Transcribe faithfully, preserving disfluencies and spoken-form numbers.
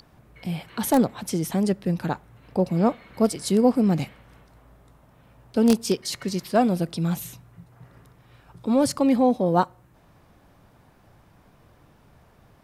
えー、朝のはちじさんじゅっぷんから午後のごじじゅうごふんまで。土日祝日は除きます。お申し込み方法は